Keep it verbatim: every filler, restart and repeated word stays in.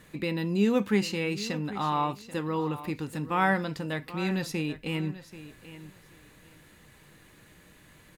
been a new appreciation, new appreciation of the role of, of people's environment and their community in